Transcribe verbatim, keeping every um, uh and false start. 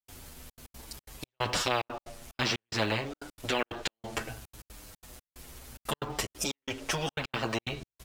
Il entra à Jérusalem dans le temple. Quand il eut tout regardé,